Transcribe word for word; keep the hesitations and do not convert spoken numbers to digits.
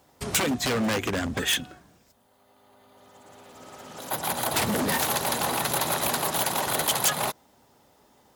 Drink to your naked ambition.